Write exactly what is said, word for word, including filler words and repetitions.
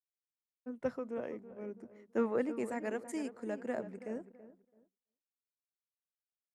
قُلت آخُد رأيِك برضه. طَب باقول لِك إيه، صح جرّبتِ كولاجرا قبل كده؟